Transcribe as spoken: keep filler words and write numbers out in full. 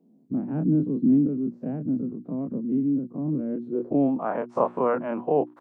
My happiness was mingled with sadness at the thought of leaving the comrades with whom I had suffered and hoped.